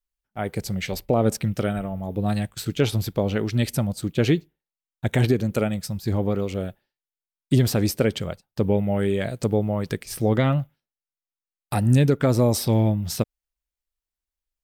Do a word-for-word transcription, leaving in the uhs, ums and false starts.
aj keď som išiel s plaveckým trénerom alebo na nejakú súťaž, som si povedal, že už nechcem moc súťažiť a každý jeden tréning som si hovoril, že idem sa vystrečovať. To bol môj, to bol môj taký slogan a nedokázal som sa